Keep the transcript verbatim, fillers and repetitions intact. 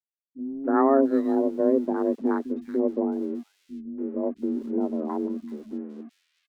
Bowers has had a very bad attack of snowblindness, resulting in another almost disease.